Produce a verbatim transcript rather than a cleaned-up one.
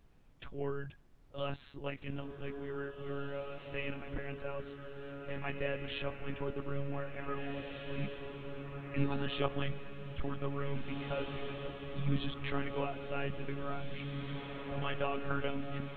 toward us, like in the, like we were we were uh, staying at my parents' house, and my dad was shuffling toward the room where everyone was asleep. He wasn't shuffling toward the room because he was just trying to go outside to the garage. My dog heard him.